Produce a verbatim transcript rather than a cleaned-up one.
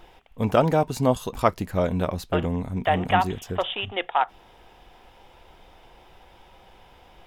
Und dann gab es noch Praktika in der Ausbildung, haben, dann haben Sie erzählt. Dann gab es verschiedene Praktika.